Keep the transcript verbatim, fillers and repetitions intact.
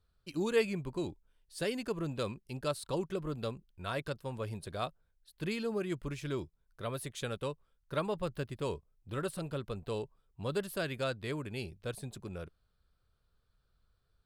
ఈ ఊరేగింపుకు సైనిక బృందం ఇంకా స్కౌట్ల బృందం నాయకత్వం వహించగా, స్త్రీలు మరియు పురుషులు క్రమశిక్షణతో, క్రమపద్ధతితో, దృఢసంకల్పంతో మొదటిసారిగా దేవుడిని దర్శించుకున్నారు.